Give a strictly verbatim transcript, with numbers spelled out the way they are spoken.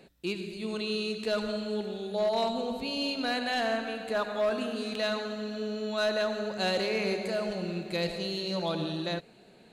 إذ يريكهم الله في منامك قليلا ولو أريكهم كثيرا